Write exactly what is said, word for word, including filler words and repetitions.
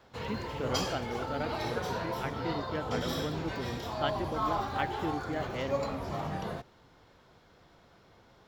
शीत शरण कांदोळकाराक आठशे रुपया धाडप बंद करून ताचे बदला आठशे रुपया हेर